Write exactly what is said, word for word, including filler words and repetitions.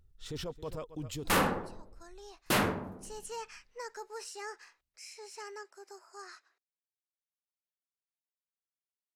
সেসব কথা উজ্জ্বল।巧克力，姐姐，那可不行，吃下那个的话。